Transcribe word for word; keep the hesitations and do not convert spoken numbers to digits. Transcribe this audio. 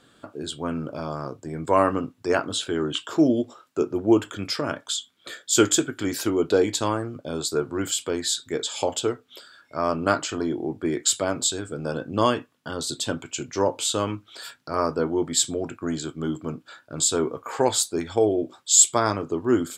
is when uh, the environment, the atmosphere is cool, that the wood contracts. So typically through a daytime, as the roof space gets hotter, uh, naturally it will be expansive, and then at night, as the temperature drops some, uh, there will be small degrees of movement, and so across the whole span of the roof